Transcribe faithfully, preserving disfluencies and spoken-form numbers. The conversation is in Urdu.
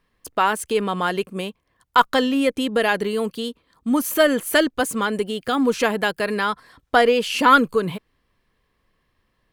پاس کے ممالک میں اقلیتی برادریوں کی مسلسل پسماندگی کا مشاہدہ کرنا پریشان کن ہے۔